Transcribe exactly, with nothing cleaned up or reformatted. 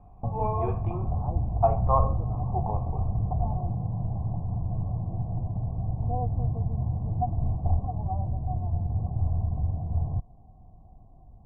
You think I thought who confirm?